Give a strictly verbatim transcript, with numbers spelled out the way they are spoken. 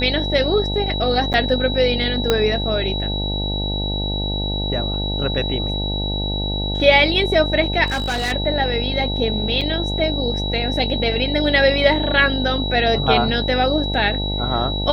menos te guste o gastar tu propio dinero en tu bebida favorita. Ya va, repetime. Que alguien se ofrezca a pagarte la bebida que menos te guste, o sea, que te brinden una bebida random, pero Ajá. que no te va a gustar. Ajá.